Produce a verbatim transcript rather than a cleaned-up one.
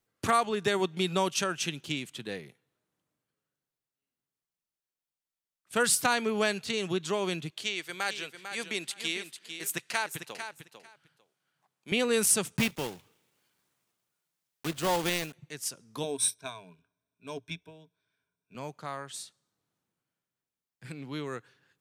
probably there would be no church in Kyiv today. First time we went in, we drove into Kyiv. Imagine, Kyiv, imagine you've been to Kyiv. Been to Kyiv. It's the capital. It's the capital. Millions of people. We drove in. It's a ghost town. No people, no cars. And we were